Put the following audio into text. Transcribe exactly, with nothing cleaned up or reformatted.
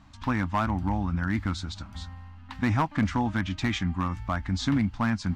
play a vital role in their ecosystems. They help control vegetation growth by consuming plants and